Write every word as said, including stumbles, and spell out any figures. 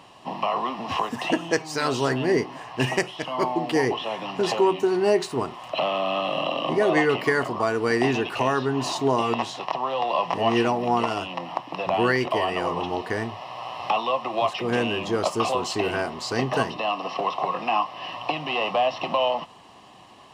by rooting for a team. That sounds like me. Okay, let's go up to the next one. Uh, you got to be real careful, by the way. These are carbon slugs, and you don't want to break any of them, okay? I love to watch. Let's go ahead and adjust this one, see what happens. Same thing. Down to the fourth quarter. Now, N B A basketball.